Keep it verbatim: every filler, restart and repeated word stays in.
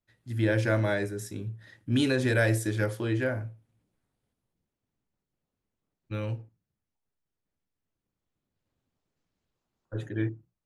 De viajar mais, assim. Minas Gerais, você já foi já? Não, pode crer.